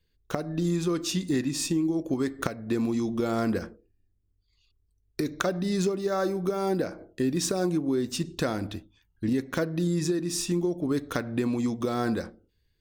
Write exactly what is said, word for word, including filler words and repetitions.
Kkaddiyizo ki erisinga okuba ekkadde mu Uganda? Ekkaddiyizo lya Uganda erisangibwa e Kittante lye kkaddiyizo erisinga okuba ekkadde mu Uganda.